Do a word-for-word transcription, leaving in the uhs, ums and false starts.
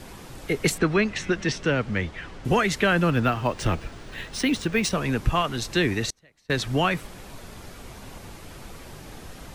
It's the winks that disturb me. What is going on in that hot tub? Seems to be something that partners do. This text says, wife